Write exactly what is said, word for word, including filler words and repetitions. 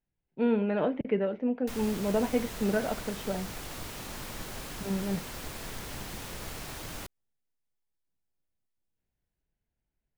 امم ما انا قلت كده، قلت ممكن يكون الموضوع محتاج استمرار اكتر شويه. امم